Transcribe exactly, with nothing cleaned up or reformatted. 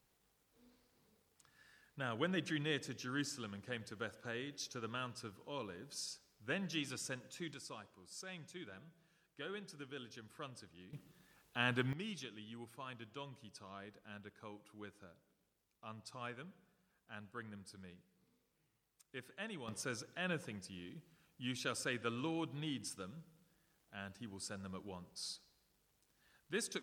Now, when they drew near to Jerusalem and came to Bethphage, to the Mount of Olives, then Jesus sent two disciples, saying to them, "Go into the village in front of you, and immediately you will find a donkey tied and a colt with her. Untie them and bring them to me. If anyone says anything to you, you shall say, 'The Lord needs them,' and he will send them at once." This took